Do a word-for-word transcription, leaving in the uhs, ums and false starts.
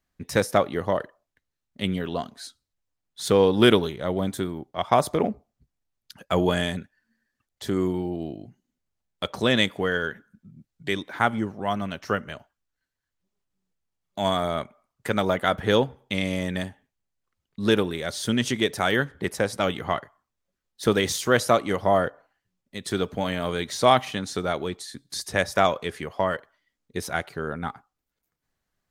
test out your heart and your lungs. So literally, I went to a hospital. I went to a clinic where they have you run on a treadmill, uh, kind of like uphill. And literally, as soon as you get tired, they test out your heart. So they stress out your heart to the point of exhaustion, so that way to, to test out if your heart is accurate or not.